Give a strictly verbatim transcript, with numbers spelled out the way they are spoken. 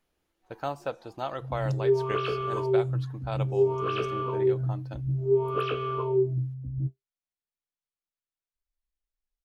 The concept does not require light scripts and is backwards compatible with existing video content.